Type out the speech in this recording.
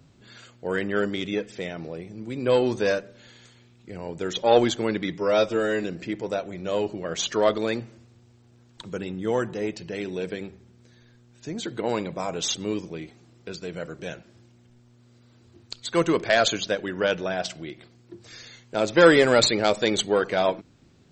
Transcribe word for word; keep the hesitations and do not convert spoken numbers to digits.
or in your immediate family. And we know that, you know, there's always going to be brethren and people that we know who are struggling. But in your day-to-day living, things are going about as smoothly as they've ever been. Let's go to a passage that we read last week. Now, it's very interesting how things work out.